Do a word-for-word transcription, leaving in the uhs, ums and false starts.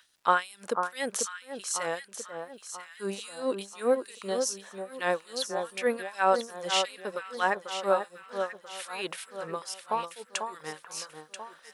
I am the prince, he said, who you, in your goodness, when I was wandering about in the shape of a black crow, freed from the most awful torments.